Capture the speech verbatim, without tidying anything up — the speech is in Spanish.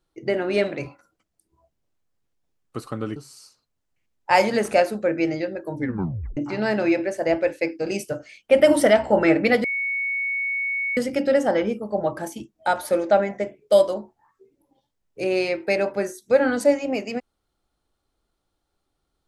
de noviembre. Pues cuando eliges. A ellos les queda súper bien, ellos me confirman. veintiuno de noviembre estaría perfecto, listo. ¿Qué te gustaría comer? Mira, yo, yo sé que tú eres alérgico como a casi absolutamente todo, eh, pero pues bueno, no sé, dime, dime.